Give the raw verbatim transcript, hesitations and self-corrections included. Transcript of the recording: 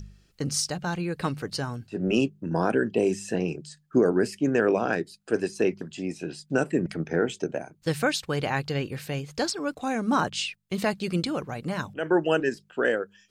and step out of your comfort zone. To meet modern-day saints who are risking their lives for the sake of Jesus, nothing compares to that. The first way to activate your faith doesn't require much. In fact, you can do it right now. Number one is prayer.